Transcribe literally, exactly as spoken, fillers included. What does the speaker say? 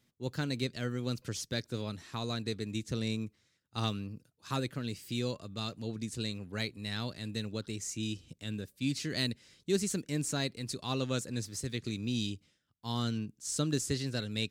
We'll kind of give everyone's perspective on how long they've been detailing, um, how they currently feel about mobile detailing right now, and then what they see in the future. And you'll see some insight into all of us, and then specifically me, on some decisions that I make